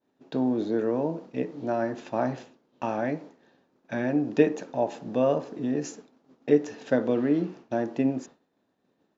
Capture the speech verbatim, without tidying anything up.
two zero eight nine five I and date of birth is eight February nineteen